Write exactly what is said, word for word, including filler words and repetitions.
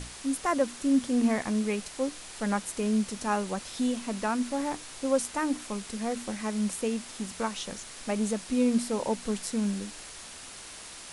Instead of thinking her ungrateful for not staying to tell what he had done for her, he was thankful to her for having saved his blushes by disappearing so opportunely.